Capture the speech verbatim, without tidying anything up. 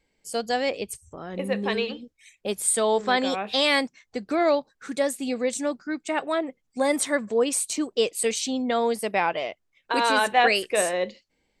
episodes of it. It's funny. Is it funny? It's so oh funny. And the girl who does the original group chat one lends her voice to it, so she knows about it, which uh, is that's great. Good.